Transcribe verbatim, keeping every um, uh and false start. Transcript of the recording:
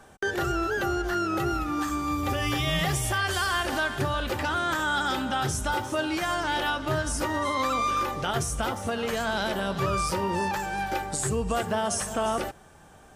داستا فلیارا بزو داستا فلیارا بزو زوبا داستا